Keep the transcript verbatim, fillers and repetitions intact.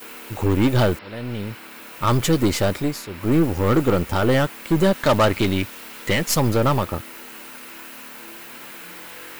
घोरी घालतल्यांनी आमच्या देशांतली सगळी व्हड ग्रंथालयां कित्याक काबार केली तेंच समजना म्हाका.